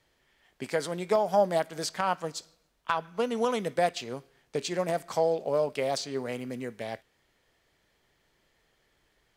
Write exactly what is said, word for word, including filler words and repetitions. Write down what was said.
Because when you go home after this conference, I'm really willing to bet you that you don't have coal, oil, gas, or uranium in your back.